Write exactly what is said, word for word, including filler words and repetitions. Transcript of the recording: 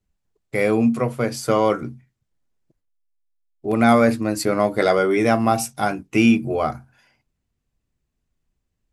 que un profesor una vez mencionó que la bebida más antigua